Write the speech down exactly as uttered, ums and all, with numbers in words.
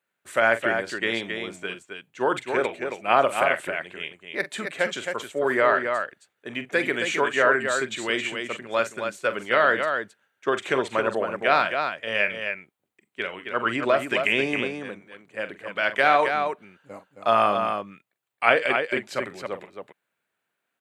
factor, factor in this game, game was that, was that George, George Kittle, Kittle was not a factor, factor in the game. He had two, he had catches, two catches for four, for yards. yards. And you'd think and in a short yardage situation, situation, something less than seven yards, yards George Kittle's George my number one, one guy. guy. And, and you know, remember he left, he left the game, the game and, and, and had to come, come back, back out. out and, yeah, yeah. Um, I, I, I think, think something was up with